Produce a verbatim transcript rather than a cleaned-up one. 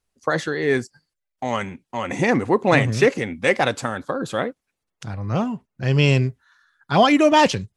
pressure is on on him. If we're playing mm-hmm. chicken, they got to turn first, right? I don't know. I mean, I want you to imagine